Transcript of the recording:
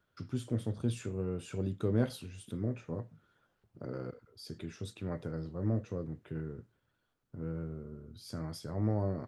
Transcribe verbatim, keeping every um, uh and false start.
Je suis plus concentré sur, euh, sur l'e-commerce, justement, tu vois. Euh, c'est quelque chose qui m'intéresse vraiment, tu vois. Donc, euh, euh, c'est un- c'est vraiment un,